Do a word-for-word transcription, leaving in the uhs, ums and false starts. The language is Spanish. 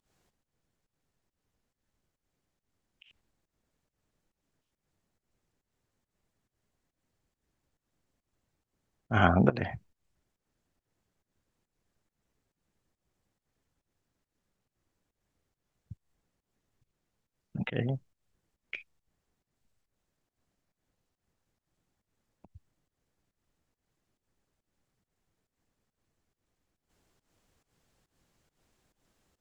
Ah, ándale. Ok.